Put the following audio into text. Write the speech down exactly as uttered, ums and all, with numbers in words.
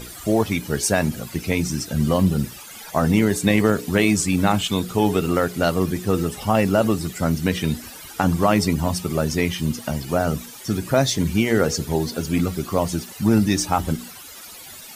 forty percent of the cases in London. Our nearest neighbour raised the national COVID alert level because of high levels of transmission and rising hospitalisations as well. So the question here, I suppose, as we look across is, will this happen